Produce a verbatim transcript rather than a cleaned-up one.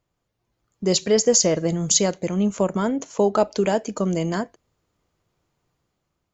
Després de ser denunciat per un informant, fou capturat i condemnat.